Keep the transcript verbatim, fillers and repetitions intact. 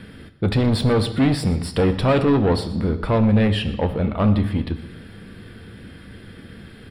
The team's most recent state title was the culmination of an undefeated